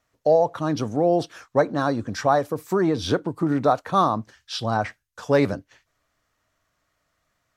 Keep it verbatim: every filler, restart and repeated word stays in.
all kinds of roles. Right now, you can try it for free at ZipRecruiter.com slash Klavan.